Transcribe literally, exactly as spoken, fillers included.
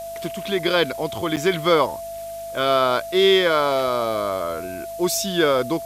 toutes les graines entre les éleveurs euh, et euh, aussi euh, donc